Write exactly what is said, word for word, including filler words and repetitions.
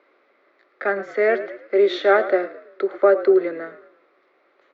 концерт ришата тухватуллина